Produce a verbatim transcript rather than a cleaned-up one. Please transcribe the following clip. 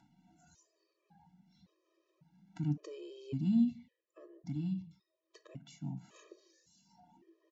Протоиерей Андрей Ткачев.